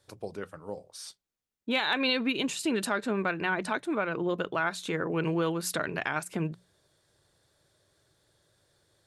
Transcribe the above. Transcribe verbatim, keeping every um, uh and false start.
multiple different roles. Yeah, I mean, it'd be interesting to talk to him about it now. I talked to him about it a little bit last year when Will was starting to ask him